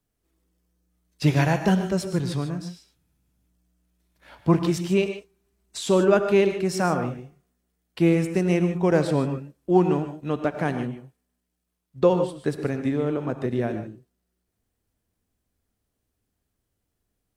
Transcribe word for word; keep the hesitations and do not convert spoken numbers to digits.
¿Llegará a tantas personas? Porque es que solo aquel que sabe que es tener un corazón, uno, no tacaño, dos, desprendido de lo material,